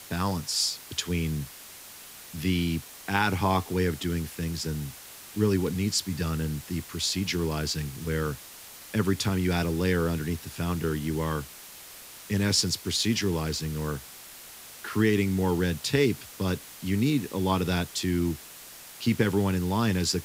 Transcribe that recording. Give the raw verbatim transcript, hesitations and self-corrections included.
balance between the ad hoc way of doing things and really what needs to be done, and the proceduralizing, where every time you add a layer underneath the founder, you are in essence proceduralizing or creating more red tape. But you need a lot of that to keep everyone in line as a